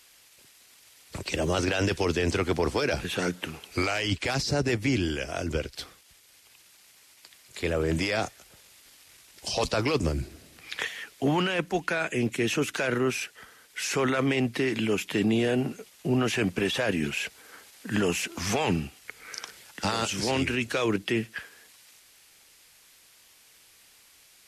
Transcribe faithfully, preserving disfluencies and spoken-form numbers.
Que era más grande por dentro que por fuera. Exacto. La Icaza de Ville, Alberto. Que la vendía J. Glotman. Hubo una época en que esos carros solamente los tenían unos empresarios, los Von, ah, los Von sí. Ricaurte.